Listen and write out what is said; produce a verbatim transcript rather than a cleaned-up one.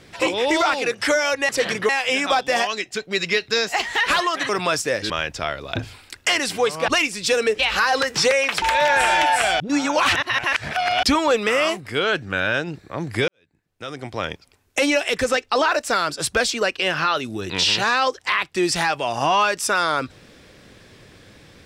He, he rocking a curl now, taking the ground, and he about to. How long it took me to get this? How long did you grow the mustache? My entire life. And his voice, uh, got, ladies and gentlemen, yeah. Hyla James. Yeah. New York. Doing, man? I'm good, man. I'm good. Nothing complains. And, you know, because, like, a lot of times, especially, like, in Hollywood, mm-hmm. child actors have a hard time